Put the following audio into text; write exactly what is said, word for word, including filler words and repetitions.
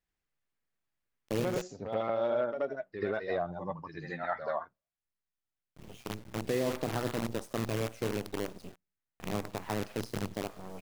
بس فبدأت بقى يعني أظبط الدنيا واحدة واحدة. انت ايه اكتر حاجة طب بتستمتع بيها في شغلك دلوقتي؟ ايه اكتر حاجة تحس ان انت لا